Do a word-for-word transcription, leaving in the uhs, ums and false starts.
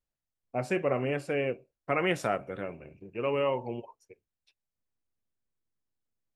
Así, para mí ese, para mí es arte realmente. Yo lo veo como así.